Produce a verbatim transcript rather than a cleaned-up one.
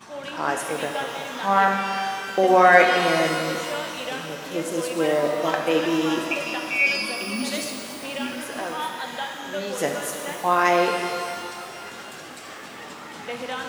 cause irreparable harm, or in, in cases where that baby just of reasons why